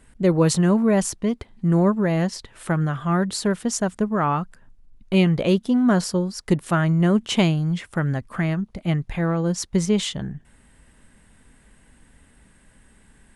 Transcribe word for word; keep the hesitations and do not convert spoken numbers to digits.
There was no respite nor rest from the hard surface of the rock, and aching muscles could find no change from the cramped and perilous position.